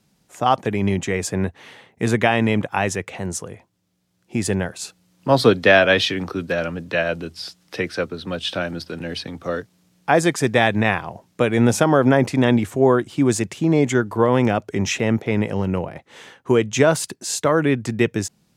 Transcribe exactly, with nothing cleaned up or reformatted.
thought that he knew Jason is a guy named Isaac Hensley. He's a nurse. I'm also a dad. I should include that. I'm a dad that takes up as much time as the nursing part. Isaac's a dad now, but in the summer of nineteen ninety-four, he was a teenager growing up in Champaign, Illinois, who had just started to dip his